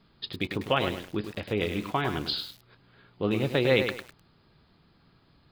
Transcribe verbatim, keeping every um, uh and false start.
to be compliant with F A A requirements. Well, the F A A